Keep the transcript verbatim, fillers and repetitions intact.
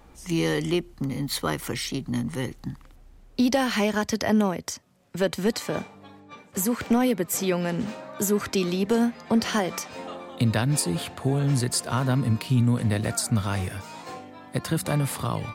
Wir lebten in zwei verschiedenen Welten. Ida heiratet erneut, wird Witwe, sucht neue Beziehungen, sucht die Liebe und Halt. In Danzig, Polen, sitzt Adam im Kino in der letzten Reihe. Er trifft eine Frau.